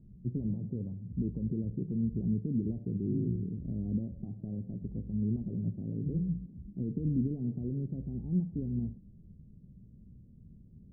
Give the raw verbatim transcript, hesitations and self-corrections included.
Islam oke bang, di kompilasi hukum Islam itu jelas ya di hmm. uh, ada pasal seratus lima kalau nggak salah itu, hmm. itu dibilang kalau misalkan anak yang masih